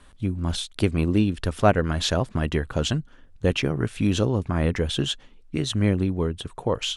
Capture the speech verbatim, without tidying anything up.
You must give me leave to flatter myself, my dear cousin, that your refusal of my addresses is merely words of course.